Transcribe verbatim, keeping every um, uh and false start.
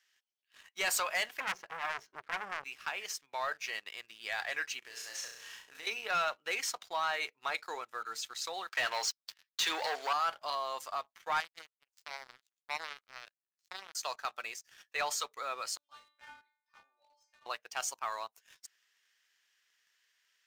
Yeah, so Enphase has probably the highest margin in the uh, energy business. They uh, they supply microinverters for solar panels to a lot of uh, private install, uh, solar install companies. They also uh, supply battery Powerwalls, like the Tesla Powerwall.